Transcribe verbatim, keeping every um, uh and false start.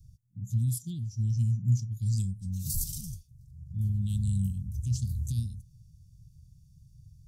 Фредди Скотт, что вообще ничего пока сделать не может. О, не-не-не, конечно,